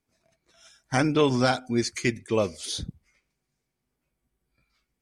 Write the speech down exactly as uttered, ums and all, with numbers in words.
Handle that with kid gloves.